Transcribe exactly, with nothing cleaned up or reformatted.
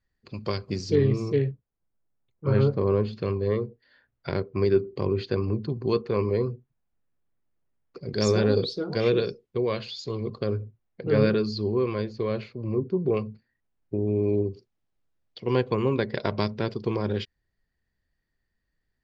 Um Sei, parquezinho, sei. um Aham. restaurante também. A comida do Paulista é muito boa também. A Sério, galera, você acha? galera, eu acho sim, viu, cara? A Aham. galera zoa, mas eu acho muito bom. O, como é que é o nome daquela? A batata do Maré.